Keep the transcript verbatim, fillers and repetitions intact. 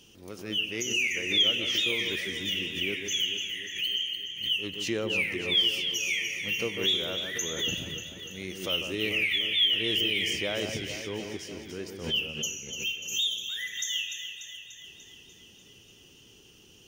Você fez isso daí, olha o show desses indivíduos. Eu te amo, Deus. Muito obrigado por me fazer presenciar esse show que esses dois estão dando aqui.